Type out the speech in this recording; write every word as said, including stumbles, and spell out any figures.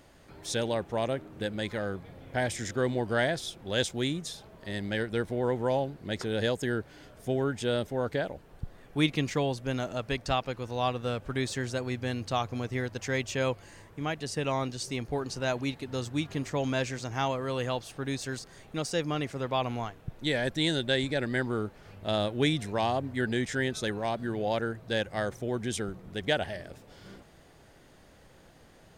sell our product that make our pastures grow more grass, less weeds, and therefore overall makes it a healthier forage uh, for our cattle. Weed control has been a, a big topic with a lot of the producers that we've been talking with here at the trade show. You might just hit on just the importance of that weed, those weed control measures and how it really helps producers, you know, save money for their bottom line. Yeah, at the end of the day, you got to remember uh, weeds rob your nutrients, they rob your water that our forages are they've got to have.